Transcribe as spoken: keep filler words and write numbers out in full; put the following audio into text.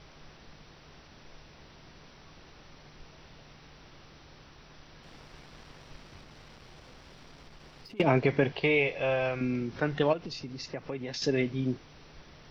Sì, anche perché ehm, tante volte si rischia poi di essere di